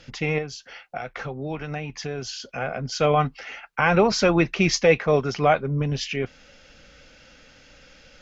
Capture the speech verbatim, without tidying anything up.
volunteers, uh, coordinators, uh, and so on, and also with key stakeholders like the Ministry of